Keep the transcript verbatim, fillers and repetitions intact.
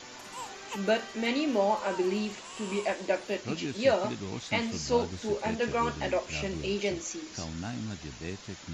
But many more are believed to be abducted each year and sold to underground adoption agencies.